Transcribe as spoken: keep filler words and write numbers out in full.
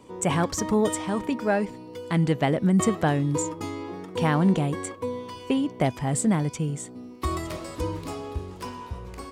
to help support healthy growth and development of bones. Cow and Gate. Feed their personalities.